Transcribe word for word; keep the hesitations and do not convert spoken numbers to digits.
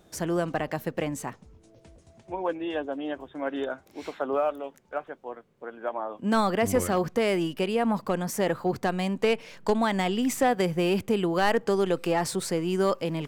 Saludan para Café Prensa. Muy buen día, Janina, José María. Gusto saludarlo. Gracias por, por el llamado. No, gracias bueno. a usted. Y queríamos conocer justamente cómo analiza desde este lugar todo lo que ha sucedido en el